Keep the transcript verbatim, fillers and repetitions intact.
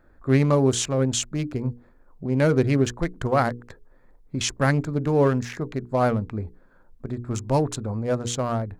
Grima was slow in speaking. We know that he was quick to act. He sprang to the door and shook it violently, but it was bolted on the other side.